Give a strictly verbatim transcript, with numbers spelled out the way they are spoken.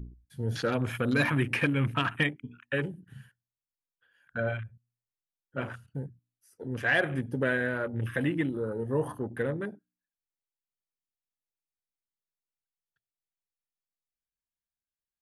مش آه، مش فلاح بيتكلم معاك. حلو. آه. آه. مش عارف دي بتبقى من خليج الرخ والكلام ده.